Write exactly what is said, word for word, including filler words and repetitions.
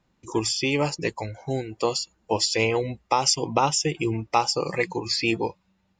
Recursivas de conjuntos posee un paso base y un paso recursivo.